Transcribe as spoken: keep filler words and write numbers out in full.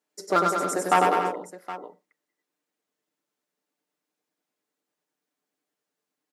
planos que você falou. Você falou.